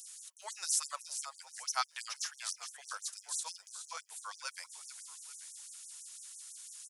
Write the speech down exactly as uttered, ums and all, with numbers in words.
born the son of the son who would chop down trees in the forest and sold wood for a living.